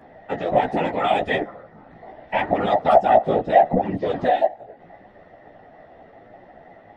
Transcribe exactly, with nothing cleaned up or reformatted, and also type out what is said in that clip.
বাচ্চারা করা হয়েছে, এখন অত্যাচার চলছে, খুন চলছে।